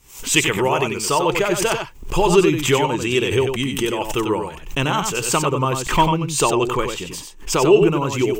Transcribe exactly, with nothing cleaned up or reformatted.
Sick of riding the solar coaster? Positive John is here to help you get off the ride and answer some of the most common solar questions. So organise your